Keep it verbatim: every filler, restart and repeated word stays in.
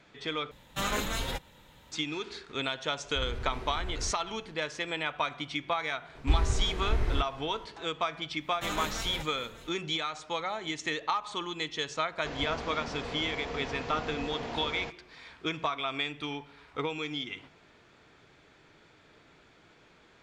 celor ținut în această campanie. Salut de asemenea participarea masivă la vot, participare masivă în diaspora. Este absolut necesar ca diaspora să fie reprezentată în mod corect în Parlamentul României.